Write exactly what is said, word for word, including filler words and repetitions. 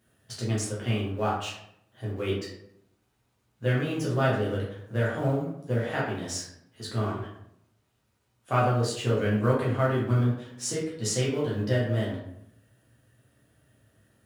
Against the pain, watch and wait. Their means of livelihood, their home, their happiness is gone. Fatherless children, broken-hearted women, sick, disabled, and dead men.